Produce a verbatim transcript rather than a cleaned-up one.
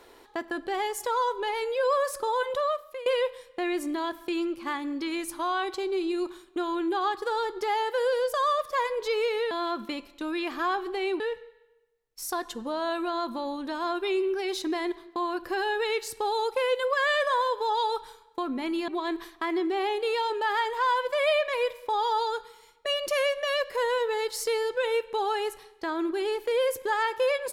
that the best of men you scorn to fear. There is nothing can dishearten you, no, not the devils of Tangier. A victory have they. Such were of old our Englishmen, for courage spoken well of all. For many a one and many a man have they made fall. Maintain their courage, still brave boys, down with this black